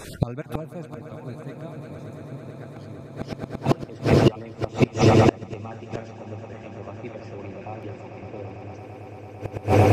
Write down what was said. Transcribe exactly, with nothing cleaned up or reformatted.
Alberto Alfa es portavoz de C E C A. Especialmente temáticas como por ejemplo la ciberseguridad y el